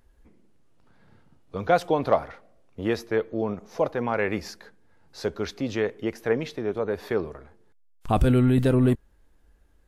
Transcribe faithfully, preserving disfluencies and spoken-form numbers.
În caz contrar, este un foarte mare risc să câștige extremiștii de toate felurile. Apelul liderului